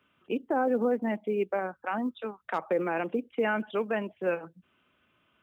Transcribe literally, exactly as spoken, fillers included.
itāļu glezniecība, franču, kā piemēram Ticiāns, Rubens,